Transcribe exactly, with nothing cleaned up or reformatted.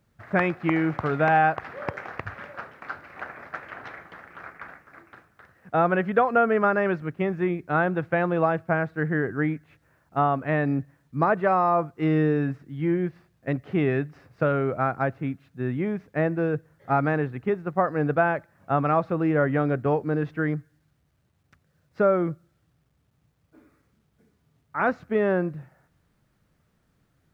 Thank you for that. Um, and if you don't know me, my name is Mackenzie. I'm the family life pastor here at Reach. Um, and my job is youth and kids. So I, I teach the youth and the I manage the kids department in the back. Um, and I also lead our young adult ministry. So I spend